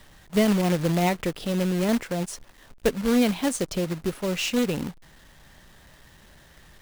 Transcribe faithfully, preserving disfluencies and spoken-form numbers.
Then one of the magter came in the entrance, but Brian hesitated before shooting.